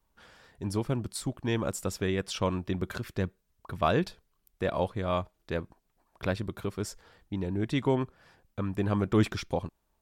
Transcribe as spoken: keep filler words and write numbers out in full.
insofern Bezug nehmen, als dass wir jetzt schon den Begriff der Gewalt, der auch ja der gleiche Begriff ist wie in der Nötigung, ähm, den haben wir durchgesprochen.